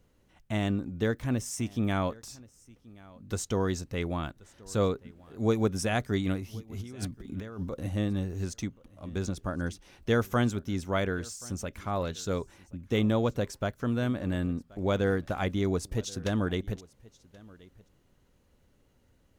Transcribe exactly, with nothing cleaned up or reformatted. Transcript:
and they're kind of seeking out the stories that they want. So with, with Zachary, you know, he, he was they were him and his two business partners. They're friends with these writers since like college, so they know what to expect from them. And then whether the idea was pitched to them or they pitched.